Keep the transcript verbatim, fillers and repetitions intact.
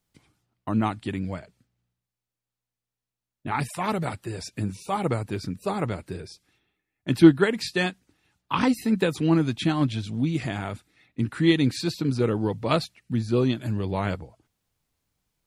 are not getting wet. Now, I thought about this and thought about this and thought about this. And to a great extent, I think that's one of the challenges we have in creating systems that are robust, resilient, and reliable.